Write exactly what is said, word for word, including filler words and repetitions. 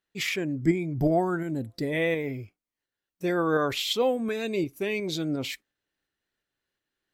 nation being born in a day. There are so many things in the